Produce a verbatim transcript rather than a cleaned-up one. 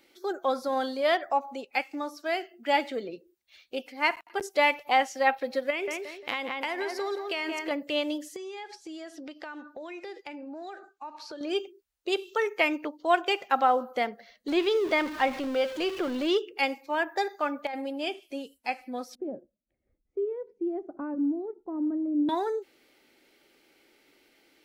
ozone layer of the atmosphere gradually. It happens that as refrigerants and aerosol cans containing C F Cs become older and more obsolete, people tend to forget about them, leaving them ultimately to leak and further contaminate the atmosphere. C F Cs are more commonly known